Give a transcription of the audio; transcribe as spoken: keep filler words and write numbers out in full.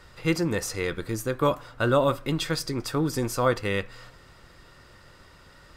hiddenness here, because they've got a lot of interesting tools inside here.